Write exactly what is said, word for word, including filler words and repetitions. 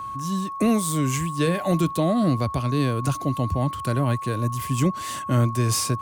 Dit onze juillet, en deux temps, on va parler d'art contemporain tout à l'heure avec la diffusion de cette